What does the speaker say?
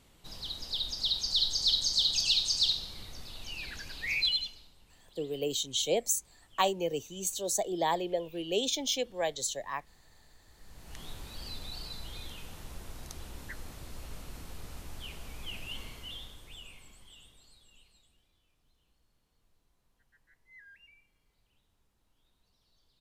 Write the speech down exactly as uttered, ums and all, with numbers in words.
To relationships ay nirehistro sa ilalim ng Relationship Register Act.